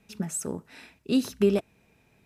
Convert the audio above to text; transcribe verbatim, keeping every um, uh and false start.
nicht mehr so. Ich wähle